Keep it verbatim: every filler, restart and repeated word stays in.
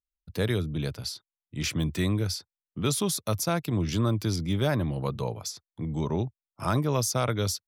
loterijos bilietas, išmintingas, visus atsakymus žinantis gyvenimo vadovas, guru, angelas sargas